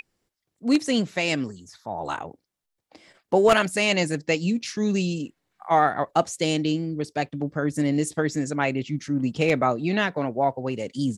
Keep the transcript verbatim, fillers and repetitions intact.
we've seen families fall out. But what I'm saying is if that you truly are an upstanding, respectable person, and this person is somebody that you truly care about, you're not going to walk away that easy.